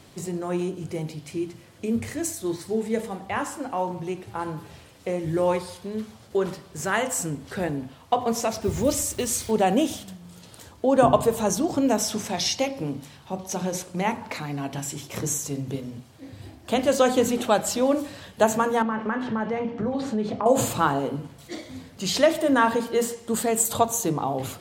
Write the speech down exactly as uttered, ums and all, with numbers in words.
diese neue Identität in Christus, wo wir vom ersten Augenblick an äh, leuchten und salzen können. Ob uns das bewusst ist oder nicht. Oder ob wir versuchen, das zu verstecken. Hauptsache, es merkt keiner, dass ich Christin bin. Kennt ihr solche Situationen, dass man ja manchmal denkt, bloß nicht auffallen? Die schlechte Nachricht ist, du fällst trotzdem auf.